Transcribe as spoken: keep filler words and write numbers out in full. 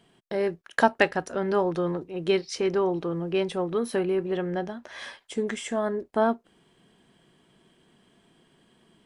e, kat be kat önde olduğunu, e, geri, şeyde olduğunu, genç olduğunu söyleyebilirim. Neden? Çünkü şu anda